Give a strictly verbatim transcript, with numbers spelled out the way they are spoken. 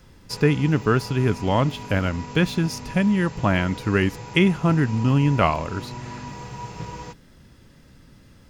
State University has launched an ambitious ten-year plan to raise eight hundred million dollars.